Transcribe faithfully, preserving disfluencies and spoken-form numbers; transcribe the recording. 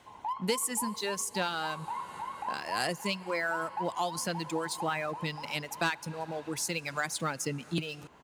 This isn't just um, a thing where well, all of a sudden the doors fly open and it's back to normal. We're sitting in restaurants and eating